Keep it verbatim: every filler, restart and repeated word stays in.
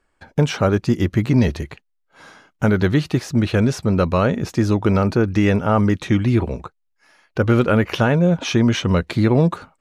entscheidet die Epigenetik. Einer der wichtigsten Mechanismen dabei ist die sogenannte D N A-Methylierung. Dabei wird eine kleine chemische Markierung